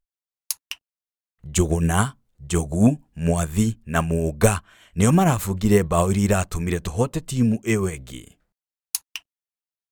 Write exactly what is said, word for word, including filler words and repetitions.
Njuguna, Njogu, Mwathi na Mũnga nĩo marabungire mbao iria iratũmire tũhote timu ĩyo ĩngĩ.